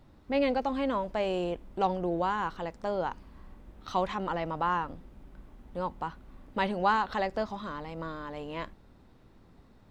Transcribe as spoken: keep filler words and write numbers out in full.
ไม่งั้นก็ต้องให้น้องไปลองดูว่าคาแรคเตอร์อ่ะเขาทำอะไรมาบ้างนึกออกปะหมายถึงว่าคาแรคเตอร์เขาหาอะไรมาอะไรเงี้ย